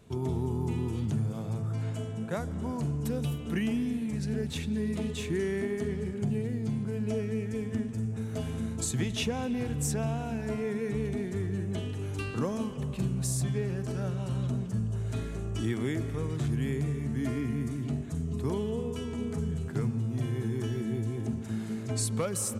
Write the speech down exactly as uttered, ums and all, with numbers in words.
Как будто в призрачной вечерней мгле свеча мерцает робким светом, и выпал жребий только мне спасти